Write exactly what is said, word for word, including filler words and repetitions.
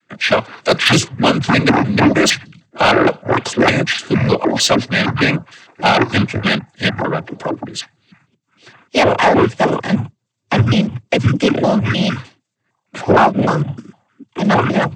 So that's just one thing that I've noticed uh, our clients in the self-managing uh, implement in our rental properties. Yeah, well, I would uh, I mean, if you get one in, twelve months, you know,